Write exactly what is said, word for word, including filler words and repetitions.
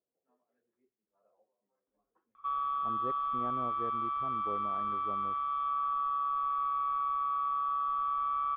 Am sechsten Januar werden die Tannenbäume eingesammelt.